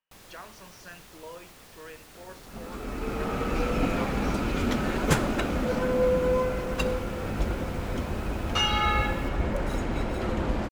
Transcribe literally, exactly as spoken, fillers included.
Johnson sent Lloyd to reinforce